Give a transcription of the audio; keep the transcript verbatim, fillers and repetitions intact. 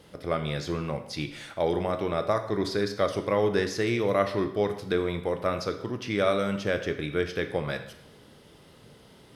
La miezul nopții. A urmat un atac rusesc asupra Odesei, orașul port de o importanță crucială în ceea ce privește comerțul.